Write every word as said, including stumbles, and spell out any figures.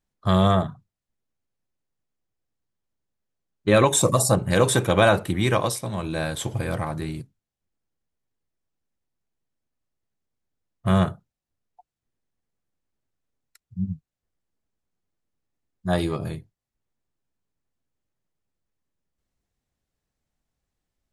اه. هي لوكسور اصلا، هي لوكسور كبلد كبيره اصلا ولا صغيره عاديه؟ اه. مم. ايوه ايوه.